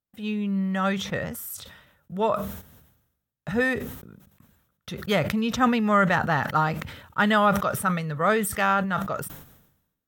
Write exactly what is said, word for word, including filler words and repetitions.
you noticed? What, who, yeah, can you tell me more about that? Like, I know I've got some in the rose garden. I've got